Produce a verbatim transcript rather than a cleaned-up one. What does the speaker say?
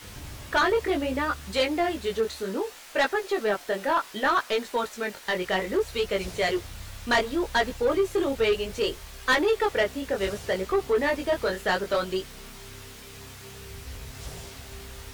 కాలక్రమేణా జెండాయ్ జుజుట్సును ప్రపంచవ్యాప్తంగా law enforcement అధికారులు స్వీకరించారు మరియు అది పోలీసులు ఉపయోగించే అనేక ప్రతీక వ్యవస్థలకు పునాదిగా కొనసాగుతోంది.